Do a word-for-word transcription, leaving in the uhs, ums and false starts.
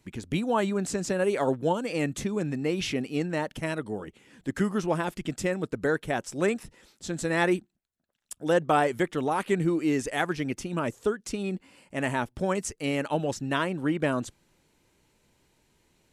because B Y U and Cincinnati are one and two in the nation in that category. The Cougars will have to contend with the Bearcats' length. Cincinnati, led by Victor Locken, who is averaging a team-high thirteen and a half points and almost nine rebounds